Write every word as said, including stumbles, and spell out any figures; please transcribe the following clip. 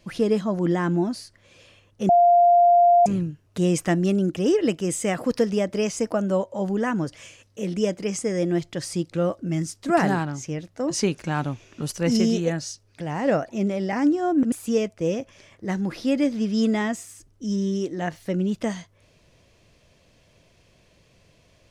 mujeres ovulamos en mm. que es también increíble que sea justo el día trece cuando ovulamos, el día trece de nuestro ciclo menstrual, claro. ¿cierto? Sí, claro, los trece y, días. Claro, en el año siete, las mujeres divinas y las feministas